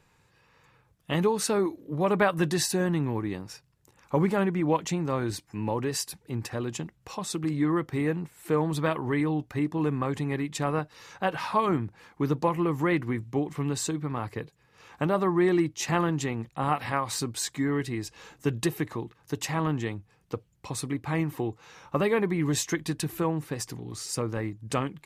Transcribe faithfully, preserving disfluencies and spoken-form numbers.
And also, what about the discerning audience? Are we going to be watching those modest, intelligent, possibly European films about real people emoting at each other at home with a bottle of red we've bought from the supermarket? And other really challenging art house obscurities, the difficult, the challenging, the possibly painful, are they going to be restricted to film festivals so they don't